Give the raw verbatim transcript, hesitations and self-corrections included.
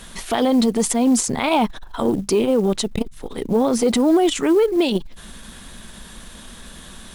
fell into the same snare. Oh dear, what a pitfall it was. It almost ruined me.